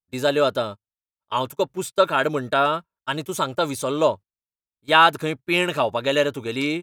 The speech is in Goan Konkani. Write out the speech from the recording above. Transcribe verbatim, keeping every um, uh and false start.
जाल्यो आतां. हांव तुका पुस्तक हाड म्हणटां आनी तूं सांगता विसरलों. याद खंय पेंड खावपा गेल्या रे तुगेली?